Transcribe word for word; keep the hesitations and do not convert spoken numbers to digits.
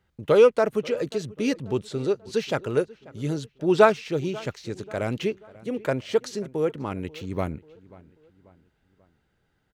دۄیو طرفہٕ چھِ أکِس بِہِتھ بُدھ سٕنٛزٕ زٕ شکلہٕ یِہنٛز پوٗزا شٲہی شخصیژٕ کران چھِ، یم کنشک سٕنٛدۍ پٲٹھۍ ماننہٕ چھِ یِوان۔